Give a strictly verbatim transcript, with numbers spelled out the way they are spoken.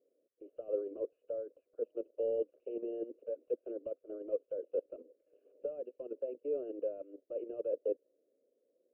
You saw the remote start Christmas bulbs came in, spent six hundred bucks on a remote start system. So I just want to thank you and um, let you know that it's